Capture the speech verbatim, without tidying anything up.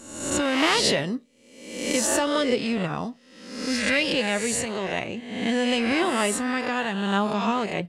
So imagine if someone that you know who's drinking every single day, and then they realize, oh my God, I'm an alcoholic. I